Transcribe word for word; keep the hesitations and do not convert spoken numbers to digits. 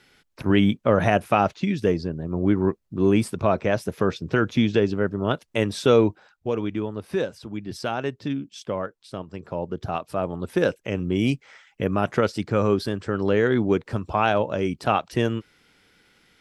three or had five Tuesdays in them, and we re- release the podcast the first and third Tuesdays of every month. And so what do we do on the fifth? So we decided to start something called the Top Five on the Fifth. And me and my trusty co-host intern Larry would compile a top ten